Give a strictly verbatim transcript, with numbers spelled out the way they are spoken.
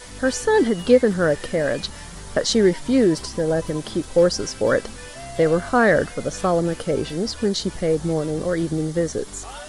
Her son had given her a carriage, but she refused to let him keep horses for it. They were hired for the solemn occasions when she paid morning or evening visits.